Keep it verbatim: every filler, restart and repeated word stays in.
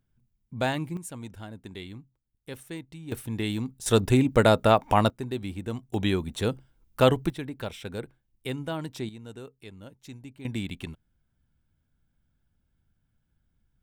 Banking സംവിധാനത്തിന്റെയും എഫ്എടിഎഫിന്റെയും ശ്രദ്ധയിൽപ്പെടാത്ത പണത്തിന്റെ വിഹിതം ഉപയോഗിച്ച് കറുപ്പുചെടി കർഷകർ എന്താണ് ചെയ്യുന്നത് എന്ന് ചിന്തിക്കേണ്ടിയിരിക്കുന്നു.